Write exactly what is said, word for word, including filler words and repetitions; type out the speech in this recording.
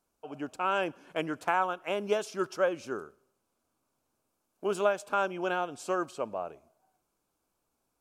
with your time and your talent and, yes, your treasure. When was the last time you went out and served somebody?